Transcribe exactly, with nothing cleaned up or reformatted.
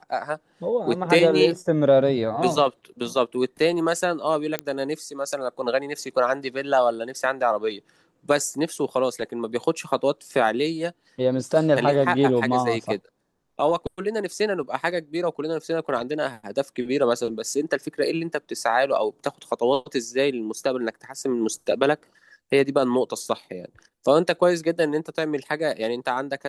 يحققها. هو اهم حاجه والتاني الاستمراريه. اه بالظبط بالظبط والتاني مثلا اه بيقول لك ده انا نفسي مثلا اكون غني، نفسي يكون عندي فيلا، ولا نفسي عندي عربيه، بس نفسه وخلاص، لكن ما بياخدش خطوات فعليه هي مستني تخليه الحاجه يحقق تجيله، حاجه بمعنى زي صح. كده. هو كلنا نفسنا نبقى حاجه كبيره، وكلنا نفسنا يكون عندنا اهداف كبيره مثلا، بس انت الفكره ايه اللي انت بتسعى له، او بتاخد خطوات ازاي للمستقبل انك تحسن من مستقبلك. هي دي بقى النقطه الصح يعني. فانت كويس جدا ان انت تعمل حاجه، يعني انت عندك